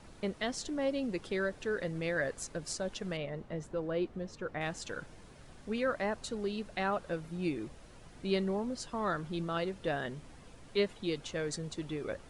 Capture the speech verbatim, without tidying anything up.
In estimating the character and merits of such a man as the late Mister Astor, we are apt to leave out of view the enormous harm he might have done if he had chosen to do it.